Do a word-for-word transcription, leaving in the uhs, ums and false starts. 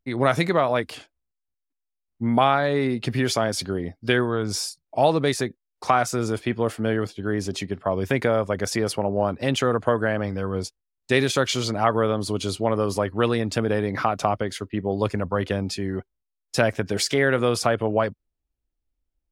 when I think about like my computer science degree, there was all the basic classes, if people are familiar with degrees, that you could probably think of, like a C S one oh one, intro to programming. There was data structures and algorithms, which is one of those like really intimidating hot topics for people looking to break into tech, that they're scared of those type of white